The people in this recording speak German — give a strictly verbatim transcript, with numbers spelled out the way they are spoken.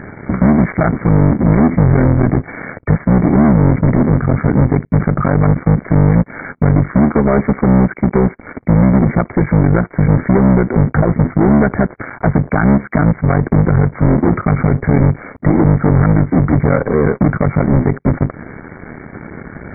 Flügelschlag von Menschen hören würdet, das würde immer nicht mit den Ultraschall-Insektenvertreibern funktionieren, weil die Fluggeräusche von Moskitos, die liegen, ich habe es ja schon gesagt, zwischen vierhundert und eintausendzweihundert Hertz, also ganz, ganz weit unterhalb von den Ultraschalltönen, die eben so ein handelsüblicher äh, Ultraschall-Insekten